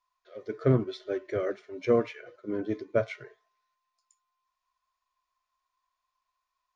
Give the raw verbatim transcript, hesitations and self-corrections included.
of the Columbus Light Guard from Georgia commanded the battery.